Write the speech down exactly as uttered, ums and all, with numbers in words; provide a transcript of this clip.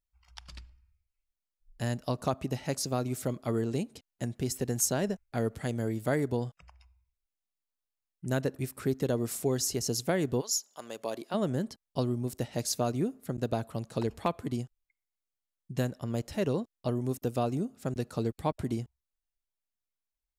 And I'll copy the hex value from our link and paste it inside our primary variable. Now that we've created our four C S S variables on my body element, I'll remove the hex value from the background color property. Then on my title, I'll remove the value from the color property.